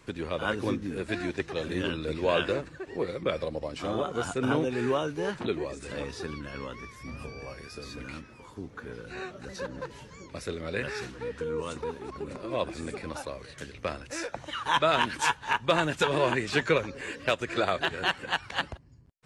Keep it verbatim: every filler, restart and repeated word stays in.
فيديو هذا حيكون فيديو, فيديو ذكرى للوالده وبعد رمضان ان شاء الله. بس انه هذا للوالده للوالده يسلم على الوالده كثير. الله يسلمك. اخوك لا تسلم ما سلم عليه؟ الوالده واضح انك نصراوي. اجل بانت بانت بانت ابراهيم. شكرا يعطيك العافيه.